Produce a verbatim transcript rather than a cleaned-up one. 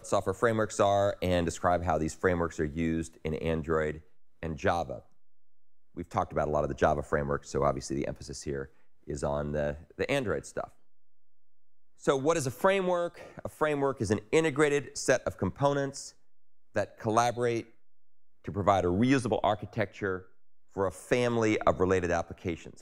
software frameworks are and describe how these frameworks are used in Android and Java. We've talked about a lot of the Java frameworks, so obviously the emphasis here is on the, the Android stuff. So what is a framework? A framework is an integrated set of components that collaborate to provide a reusable architecture for a family of related applications.